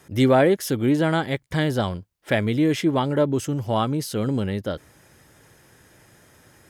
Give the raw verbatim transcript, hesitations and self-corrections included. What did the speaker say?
दिवाळेक सगळीं जाणां एकठांय जावन, फॅमिली अशीं वांगडा बसून हो आमी सण मनयतात.